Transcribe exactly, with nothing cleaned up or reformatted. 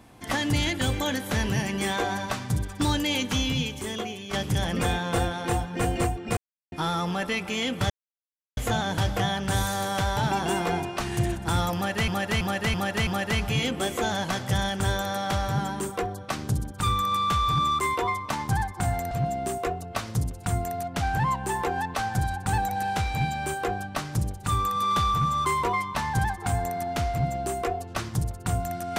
Kane ropor sananya mone jiwi jhalia kana amrege basahakana amre mare mare mare marege basahakana